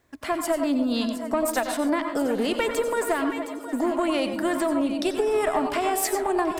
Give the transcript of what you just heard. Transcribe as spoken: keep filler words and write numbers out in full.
थानसालिनि कनस्ट्राक्सना ओरैबायदि मोजां, गुबैयै गोजौनि गिदिर अन्थाइया सोमोनांथाव।